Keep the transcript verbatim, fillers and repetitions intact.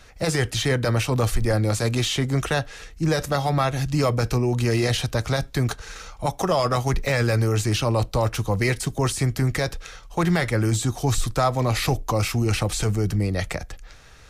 Ezért is érdemes odafigyelni az egészségünkre, illetve ha már diabetológiai esetek lettünk, akkor arra, hogy ellenőrzés alatt tartsuk a vércukorszintünket, hogy megelőzzük hosszú távon a sokkal súlyosabb szövődményeket.